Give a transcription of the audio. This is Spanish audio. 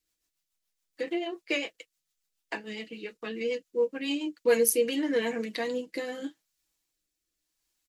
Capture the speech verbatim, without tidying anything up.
Creo que, a ver, yo cuál vi descubrí, bueno, sí vi la naranja mecánica.